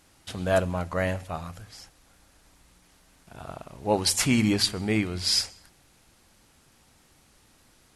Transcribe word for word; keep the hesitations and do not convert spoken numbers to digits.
from that of my grandfathers. Uh, what was tedious for me was